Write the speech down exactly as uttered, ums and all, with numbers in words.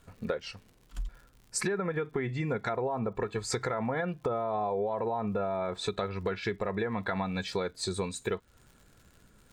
Дальше. Следом идет поединок Орландо против Сакрамента. У Орландо все так же большие проблемы. Команда начала этот сезон с трех